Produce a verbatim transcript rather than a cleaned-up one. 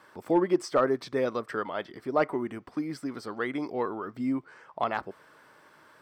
Before we get started today, I'd love to remind you, if you like what we do, please leave us a rating or a review on Apple.